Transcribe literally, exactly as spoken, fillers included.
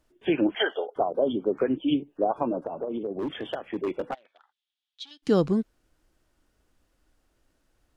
这种制度找到一个根基，然后呢找到一个维持下去的一个办法。